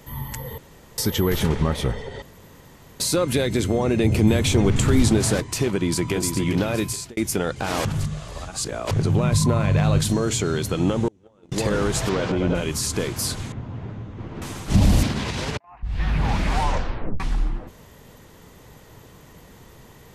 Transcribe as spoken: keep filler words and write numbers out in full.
Situation with Mercer. Subject is wanted in connection with treasonous activities against the United States and our allies. As of last night, Alex Mercer is the number one terrorist threat in the United States.